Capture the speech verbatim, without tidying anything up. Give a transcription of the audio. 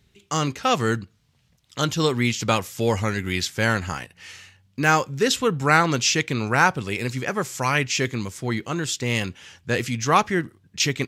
uncovered until it reached about four hundred degrees Fahrenheit. Now, this would brown the chicken rapidly, and if you've ever fried chicken before, you understand that if you drop your chicken